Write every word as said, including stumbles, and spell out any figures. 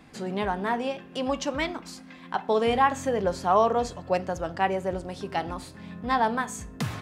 su dinero a nadie y mucho menos apoderarse de los ahorros o cuentas bancarias de los mexicanos, nada más.